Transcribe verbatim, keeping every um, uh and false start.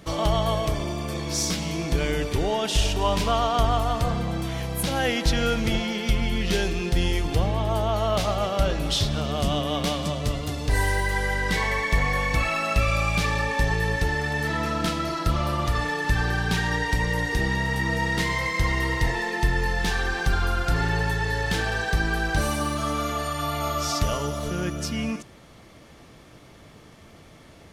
啊，心儿多爽啊，在这迷人的晚上。小河静